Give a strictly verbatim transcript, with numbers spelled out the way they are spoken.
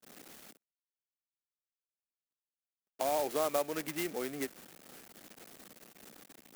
Aa o zaman ben bunu gideyim oyunu get